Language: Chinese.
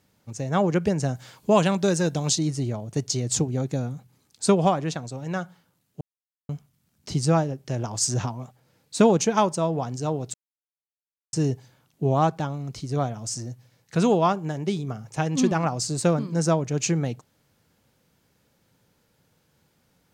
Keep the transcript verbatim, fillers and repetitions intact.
然后我就变成我好像对这个东西一直有在接触，有一个，所以我后来就想说，哎，那我体制外 的, 的老师好了。所以我去澳洲玩之后，我是我要当体制外老师，可是我要能力嘛才能去当老师，嗯、所以我那时候我就去美国。